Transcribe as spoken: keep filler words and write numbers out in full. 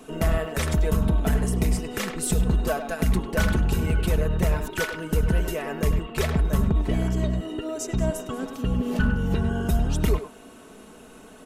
На белом тумане смысле несет куда-то туда, другие города, в теплые края, на юга, на юга. Ветер носит остатки меня. Что?